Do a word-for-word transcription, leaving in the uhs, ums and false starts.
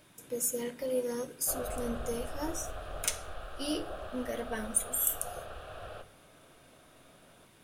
De especial calidad sus lentejas y garbanzos.